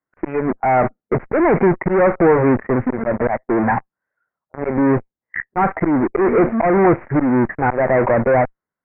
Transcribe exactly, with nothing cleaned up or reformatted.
seen, uh, it's been I think three or four weeks since we got the vaccine now. Maybe not three, it, it's almost three weeks now that I got the vaccine.